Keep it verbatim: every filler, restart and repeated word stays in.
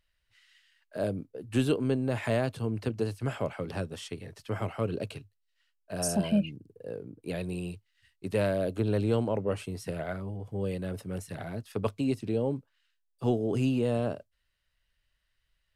جزء من حياتهم تبدأ تتمحور حول هذا الشيء، يعني تتمحور حول الأكل. صحيح. يعني إذا قلنا اليوم أربعة وعشرين ساعة وهو ينام ثمان ساعات، فبقية اليوم هو هي